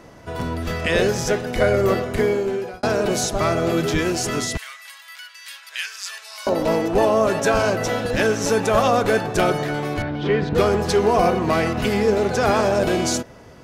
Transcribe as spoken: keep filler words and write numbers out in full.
Is a cow a could and a sparrow just the sparrow? Is a wall a war dad? Is a dog a duck? She's going to warm my ear, dad, and